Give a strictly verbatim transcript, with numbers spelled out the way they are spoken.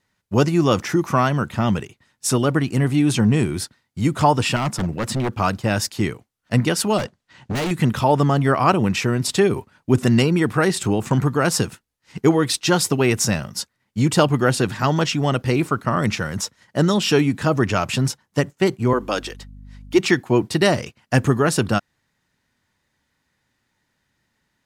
Whether you love true crime or comedy, celebrity interviews or news, you call the shots on what's in your podcast queue. And guess what? Now you can call them on your auto insurance too with the Name Your Price tool from Progressive. It works just the way it sounds. You tell Progressive how much you want to pay for car insurance, and they'll show you coverage options that fit your budget. Get your quote today at Progressive dot com.